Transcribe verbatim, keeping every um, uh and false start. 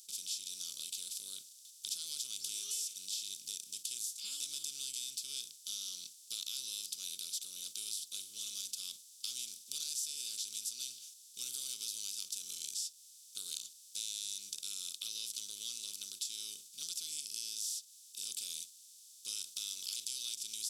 and she did not really care for it. I tried watching my really? kids, and she didn't. The, the kids, How? Emma didn't really get into it. Um, but I loved Mighty Ducks growing up. It was like one of my top. I mean, when I say it actually means something. When I growing up, it was one of my top ten movies, for real. And uh, I love number one, love number two. Number three is okay, but um, I do like the new